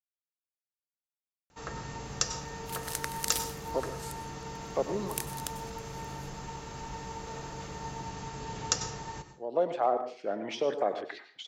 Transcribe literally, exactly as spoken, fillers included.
طب طب مين؟ والله مش عارف، يعني مش شرط على فكرة.